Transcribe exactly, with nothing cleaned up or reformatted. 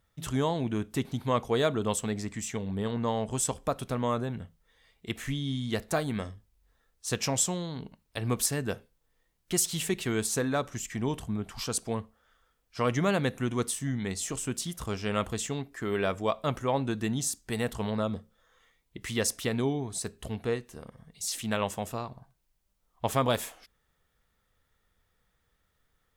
truand ou de techniquement incroyable dans son exécution, mais on n'en ressort pas totalement indemne. Et puis, il y a Time. Cette chanson, elle m'obsède. Qu'est-ce qui fait que celle-là, plus qu'une autre, me touche à ce point ? J'aurais du mal à mettre le doigt dessus, mais sur ce titre, j'ai l'impression que la voix implorante de Dennis pénètre mon âme. Et puis il y a ce piano, cette trompette, et ce final en fanfare. Enfin bref.